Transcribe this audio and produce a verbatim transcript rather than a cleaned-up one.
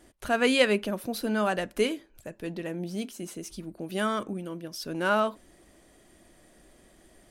Travailler avec un fond sonore adapté, ça peut être de la musique si c'est ce qui vous convient, ou une ambiance sonore.